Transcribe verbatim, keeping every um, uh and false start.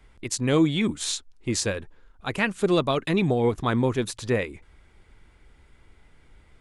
"It's no use," he said. "I can't fiddle about any more with my motives today."